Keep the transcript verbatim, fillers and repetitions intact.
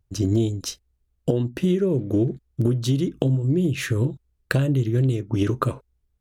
nyingi. Omupiira ogu gugiri omu maisho kandi eriyo negwirukaho.